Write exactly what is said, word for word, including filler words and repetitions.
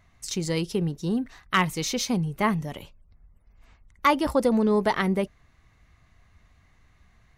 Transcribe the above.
چیزایی که میگیم ارزش شنیدن داره. اگه خودمونو به اندک